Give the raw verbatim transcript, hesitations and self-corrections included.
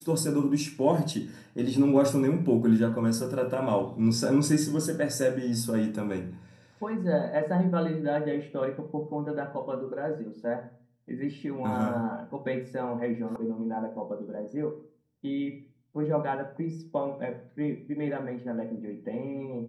torcedor do esporte, eles não gostam nem um pouco, eles já começam a tratar mal. Não sei, não sei se você percebe isso aí também. Pois é, essa rivalidade é histórica por conta da Copa do Brasil, certo? Existe uma uhum. competição regional denominada Copa do Brasil, que foi jogada principal, é, primeiramente na década de oitenta,